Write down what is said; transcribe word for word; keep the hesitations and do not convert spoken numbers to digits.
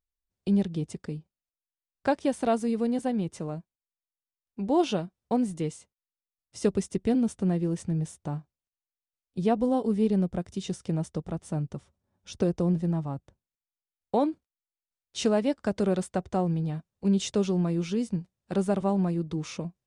энергетикой. Как я сразу его не заметила. Боже, он здесь. Все постепенно становилось на места. Я была уверена практически на сто процентов, что это он виноват. Он – человек, который растоптал меня, уничтожил мою жизнь, разорвал мою душу,